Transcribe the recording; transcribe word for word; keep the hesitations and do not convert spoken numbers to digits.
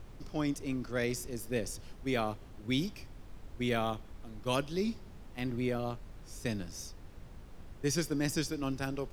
point in grace is this: we are weak, we are ungodly, and we are sinners. This is the message that Nontando